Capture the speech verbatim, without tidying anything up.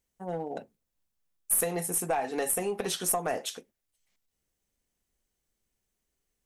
Ah, sem necessidade, né? Sem prescrição médica.